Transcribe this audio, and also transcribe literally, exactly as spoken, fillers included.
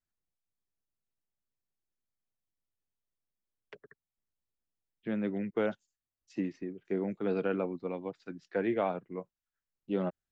Dipende comunque, sì, sì, perché comunque la sorella ha avuto la forza di scaricarlo. Io